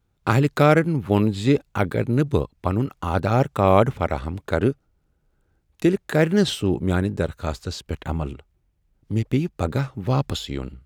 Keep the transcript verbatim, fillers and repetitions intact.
اہلکارن ووٚن زِ اگر نہٕ بہٕ پنُن آدھار کارڈ فراہم کرٕ تیٚلہ کرِ نہٕ سہ میانہ درخاستس پیٹھ عمل۔ مےٚ پیٚیہ پگاہ واپس یُن۔